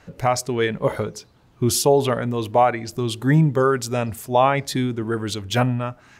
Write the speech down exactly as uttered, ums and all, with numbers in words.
passed away in Uhud, whose souls are in those bodies. Those green birds then fly to the rivers of Jannah